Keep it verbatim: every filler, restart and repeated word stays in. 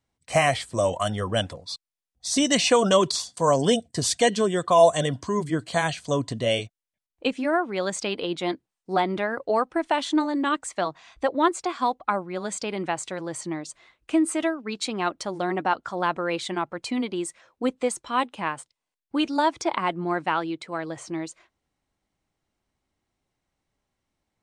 cash flow on your rentals. See the show notes for a link to schedule your call and improve your cash flow today. If you're a real estate agent, lender, or professional in Knoxville that wants to help our real estate investor listeners, consider reaching out to learn about collaboration opportunities with this podcast. We'd love to add more value to our listeners.